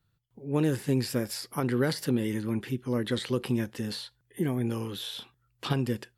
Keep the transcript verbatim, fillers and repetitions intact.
One of the things that's underestimated when people are just looking at this, you know, in those pundit